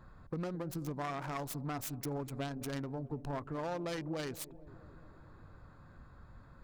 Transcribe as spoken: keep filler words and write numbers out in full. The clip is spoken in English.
Remembrances of our house, of Master George, of Aunt Jane, of Uncle Parker, all laid waste.